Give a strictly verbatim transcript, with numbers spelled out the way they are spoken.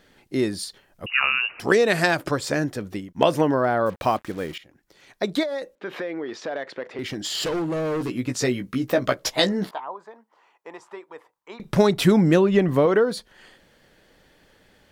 is three and a half percent of the Muslim or Arab population. I get the thing where you set expectations so low that you could say you beat them, but ten thousand in a state with eight point two million voters?